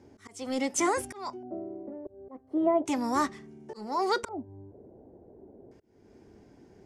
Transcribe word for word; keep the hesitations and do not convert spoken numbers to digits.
始めるチャンスかも。ラッキーアイテムは羽毛布団。